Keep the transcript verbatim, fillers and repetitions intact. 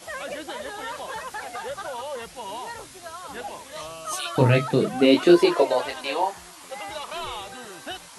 Correcto. De hecho, sí, como objetivo